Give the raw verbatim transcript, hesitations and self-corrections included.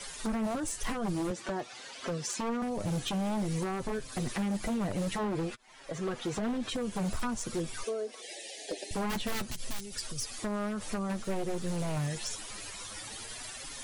What I must tell you is that though Cyril and Jane and Robert and Anthea enjoyed it as much as any children possibly could, the pleasure of the Phoenix was far, far greater than theirs.